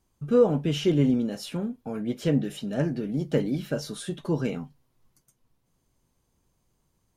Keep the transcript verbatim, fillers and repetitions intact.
On peut empêcher l'élimination, en huitièmes de finale, de l'Italie face aux Sud-Coréens.